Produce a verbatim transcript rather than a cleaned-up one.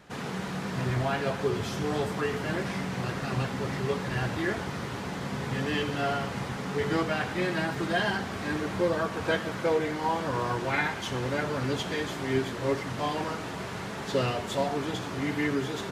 And you wind up with a swirl-free finish, like kind of like what you're looking at here. And then uh, we go back in after that and we put our protective coating on, or our wax, or whatever. In this case we use ocean polymer. It's uh, salt resistant, U V resistant.